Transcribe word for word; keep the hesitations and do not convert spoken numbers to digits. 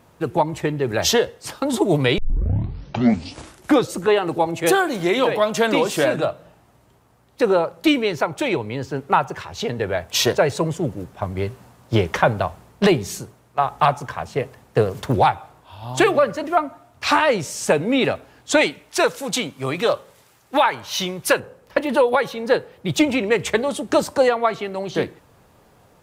的光圈，对不对？是三十五枚，各式各样的光圈。这里也有光圈螺旋。第四个，这个地面上最有名的是纳兹卡线，对不对？是在松树谷旁边也看到类似那阿兹卡线的图案。哦、所以我告诉你，这地方太神秘了。所以这附近有一个外星镇，它就叫外星镇。你进去里面全都是各式各样外星的东西。